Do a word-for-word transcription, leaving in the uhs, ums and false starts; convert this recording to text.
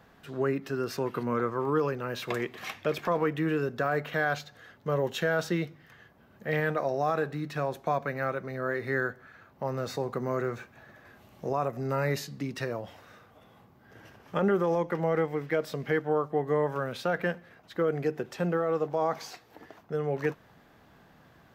weight to this locomotive, a really nice weight. That's probably due to the die-cast metal chassis and a lot of details popping out at me right here on this locomotive. A lot of nice detail. Under the locomotive, we've got some paperwork we'll go over in a second. Let's go ahead and get the tender out of the box, then we'll get